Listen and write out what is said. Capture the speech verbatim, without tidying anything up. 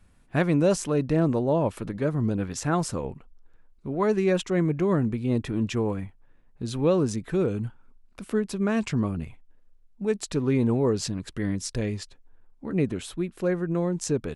Having thus laid down the law for the government of his household, the worthy Estramaduran began to enjoy, as well as he could, the fruits of matrimony, which to Leonora's inexperienced taste were neither sweet-flavored nor insipid.